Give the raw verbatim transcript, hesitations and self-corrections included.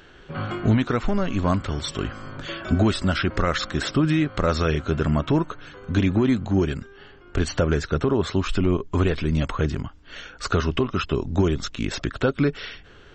У микрофона Иван Толстой. Гость нашей пражской студии – прозаик и драматург Григорий Горин, представлять которого слушателю вряд ли необходимо. Скажу только, что горинские спектакли